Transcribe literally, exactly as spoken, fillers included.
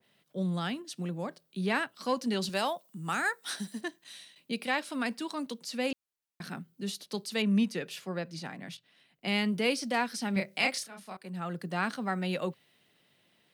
online, is een moeilijk woord. Ja, grotendeels wel, maar je krijgt van mij toegang tot twee dagen. Dus tot twee meetups voor webdesigners. En deze dagen zijn weer extra vakinhoudelijke dagen, waarmee je ook